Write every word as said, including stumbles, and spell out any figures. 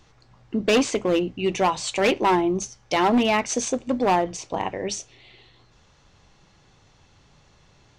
Basically, you draw straight lines down the axis of the blood splatters